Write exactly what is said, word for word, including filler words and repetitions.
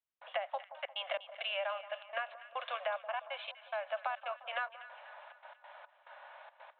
optzeci dintre membrii erau însărcinați cu cursuri de apărare și zăpadă obținea